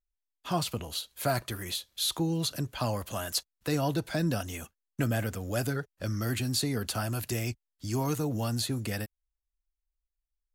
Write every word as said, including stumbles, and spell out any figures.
Hospitals, factories, schools, and power plants, they all depend on you. No matter the weather, emergency, or time of day, you're the ones who get it.